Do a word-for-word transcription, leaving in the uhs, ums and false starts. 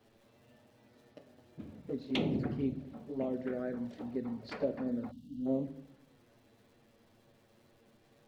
It's used to keep larger items from getting stuck on the loan.